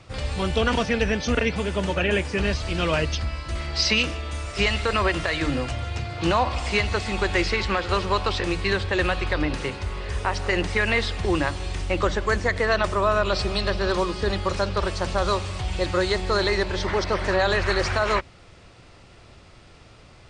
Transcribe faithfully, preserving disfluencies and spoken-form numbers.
montó una moción de censura y dijo que convocaría elecciones y no lo ha hecho. Sí, ciento noventa y uno. No, ciento cincuenta y seis más dos votos emitidos telemáticamente. Abstenciones, una. En consecuencia, quedan aprobadas las enmiendas de devolución y, por tanto, rechazado el proyecto de ley de presupuestos generales del Estado.